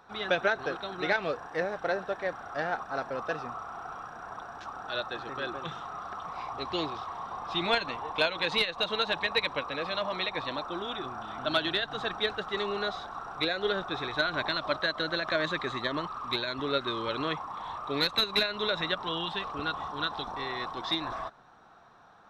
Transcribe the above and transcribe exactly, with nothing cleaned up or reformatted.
Pero espérate, digamos, esa se parece en toque a la pelotercio. A la terciopelo. Entonces, si muerde, claro que sí, esta es una serpiente que pertenece a una familia que se llama colurios. La mayoría de estas serpientes tienen unas glándulas especializadas acá en la parte de atrás de la cabeza que se llaman glándulas de Duvernoy. Con estas glándulas ella produce una, una to eh, toxina.